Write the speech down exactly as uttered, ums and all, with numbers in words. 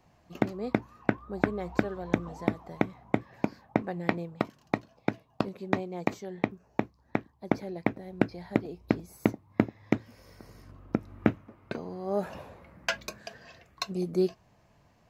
देखने में मुझे नेचुरल वाला मज़ा आता है बनाने में, क्योंकि मैं नेचुरल अच्छा लगता है मुझे हर एक चीज़। तो ये देख